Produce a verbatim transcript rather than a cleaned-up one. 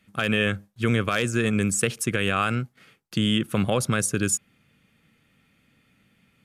Eine junge Waise in den sechziger Jahren, die vom Hausmeister des